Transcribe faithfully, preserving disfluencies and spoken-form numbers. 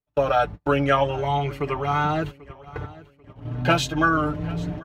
Thought I'd bring y'all along for the ride. Customer